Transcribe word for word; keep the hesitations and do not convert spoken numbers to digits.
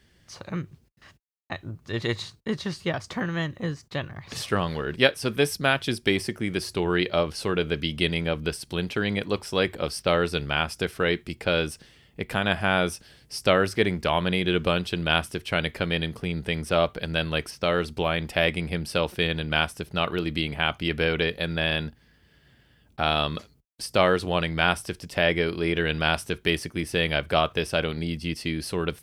Um, it, it, it's just, yes, tournament is generous. Strong word. Yeah, so this match is basically the story of sort of the beginning of the splintering, it looks like, of Stars and Mastiff, right? Because it kind of has Stars getting dominated a bunch and Mastiff trying to come in and clean things up, and then like Stars blind tagging himself in and Mastiff not really being happy about it, and then um, Stars wanting Mastiff to tag out later and Mastiff basically saying, I've got this, I don't need you to, sort of